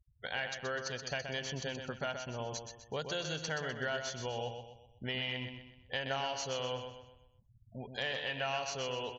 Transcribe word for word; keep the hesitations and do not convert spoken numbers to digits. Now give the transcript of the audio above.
experts and technicians and professionals, what does the term addressable mean, and also and also